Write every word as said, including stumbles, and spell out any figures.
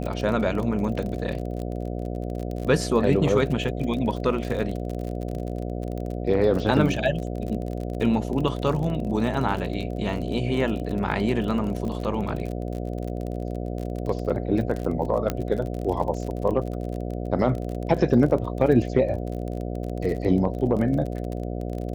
عشان ابيع لهم المنتج بتاعي. بس حلو واجهتني قوي. شويه مشاكل وانا بختار الفئه دي. ايه هي انا المشاكل مش دي؟ عارف المفروض اختارهم بناء على ايه، يعني ايه هي المعايير اللي انا المفروض اختارهم عليها. بص انا كلمتك في الموضوع ده قبل كده وهبسطها لك. تمام. حته ان انت تختار الفئه المطلوبه منك